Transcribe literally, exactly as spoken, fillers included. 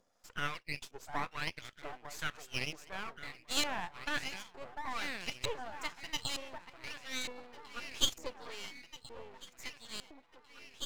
out into the spotlight uh, several ways now. Yeah, that is a good point. Yeah. Definitely repeatedly, repeatedly,